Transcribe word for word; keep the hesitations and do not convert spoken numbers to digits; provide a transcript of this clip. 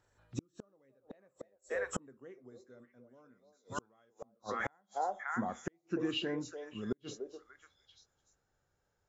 do so in a way that benefits from the great wisdom and learnings derived from our past, from our faith traditions, religious